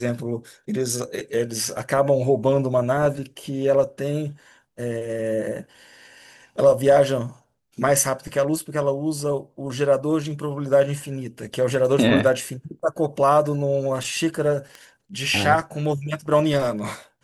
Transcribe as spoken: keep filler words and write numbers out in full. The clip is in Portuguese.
exemplo, eles, eles acabam roubando uma nave que ela tem, é, ela viaja mais rápido que a luz porque ela usa o gerador de improbabilidade infinita, que é o gerador de É. probabilidade infinita acoplado numa xícara de Ah, chá com movimento browniano.